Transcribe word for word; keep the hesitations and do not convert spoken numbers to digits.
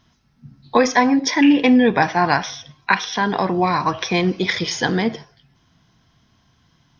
Oes angen tynnu unrhyw beth arall allan o'r wal cyn i chi symud?